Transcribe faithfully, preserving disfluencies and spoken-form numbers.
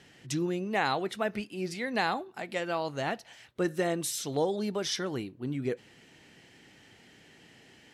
doing now, which might be easier now. I get all that. But then slowly but surely, when you get